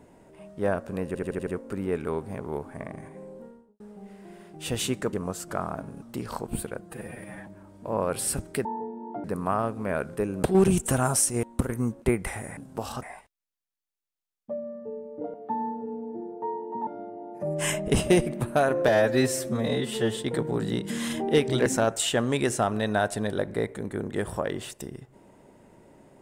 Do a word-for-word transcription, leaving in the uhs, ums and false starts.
या अपने जो जो, जो, जो प्रिय लोग हैं वो हैं। शशि कपूर की मुस्कान इतनी खूबसूरत है और सबके दिमाग में और दिल में पूरी तरह से प्रिंटेड है। बहुत एक बार पेरिस में शशि कपूर जी एक लड़के के साथ शम्मी के सामने नाचने लग गए क्योंकि उनकी ख्वाहिश थी।